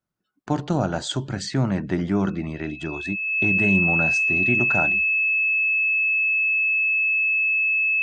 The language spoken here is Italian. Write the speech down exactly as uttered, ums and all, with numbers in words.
Portò alla soppressione degli ordini religiosi e dei monasteri locali.